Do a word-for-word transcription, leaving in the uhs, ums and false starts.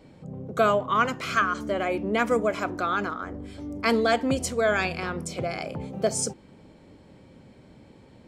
go on a path that I never would have gone on and led me to where I am today. The